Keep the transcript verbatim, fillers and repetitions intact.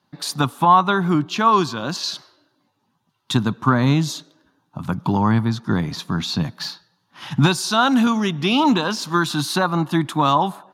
The Father who chose us to the praise of the glory of his grace, verse six. The Son who redeemed us, verses seven through twelve,